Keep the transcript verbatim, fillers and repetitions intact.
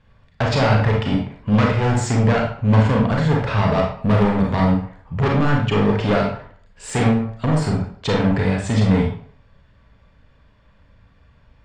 ꯑꯆꯥ ꯑꯊꯛꯀꯤ ꯃꯊꯦꯜꯁꯤꯡꯗ ꯃꯐꯝ ꯑꯗꯨꯗ ꯊꯥꯕ ꯃꯔꯣꯏ ꯃꯄꯥꯡ, ꯕꯣꯔꯃꯥ ꯖꯣꯂꯣꯀꯤꯌꯥ, ꯁꯤꯡ ꯑꯃꯁꯨꯡ ꯆꯅꯝ ꯀꯌꯥ ꯁꯤꯖꯤꯟꯅꯩ꯫